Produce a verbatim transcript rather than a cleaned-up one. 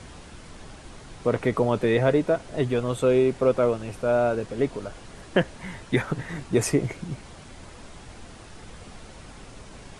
Porque como te dije ahorita, eh, yo no soy protagonista de película. Yo, yo sí.